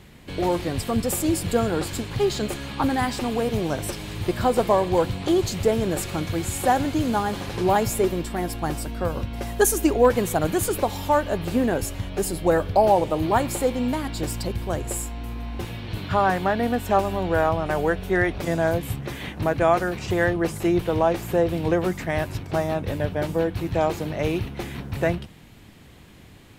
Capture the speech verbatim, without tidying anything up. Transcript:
Organs from deceased donors to patients on the national waiting list. Because of our work, each day in this country, seventy-nine life-saving transplants occur. This is the Organ Center. This is the heart of UNOS. This is where all of the life-saving matches take place. Hi, my name is Helen Morrell and I work here at UNOS. My daughter Sherry received a life-saving liver transplant in November two thousand eight. Thank you.